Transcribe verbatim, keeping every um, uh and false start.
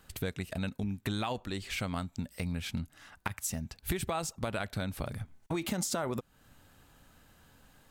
Wirklich einen unglaublich charmanten englischen Akzent. Viel Spaß bei der aktuellen Folge. We can start with